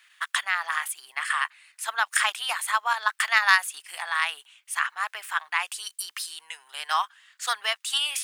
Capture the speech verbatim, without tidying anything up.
ลัคนาราศีนะคะสำหรับใครที่อยากทราบว่าลัคนาราศีคืออะไรสามารถไปฟังได้ที่ อี พี หนึ่งเลยเนาะส่วนเว็บที่